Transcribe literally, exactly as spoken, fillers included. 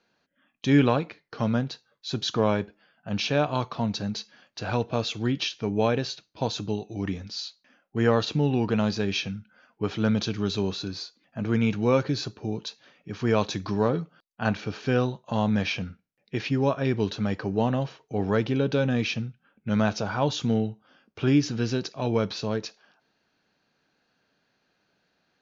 Do like, comment, subscribe, and share our content to help us reach the widest possible audience. We are a small organization with limited resources, and we need workers' support if we are to grow and fulfill our mission. If you are able to make a one-off or regular donation, no matter how small, please visit our website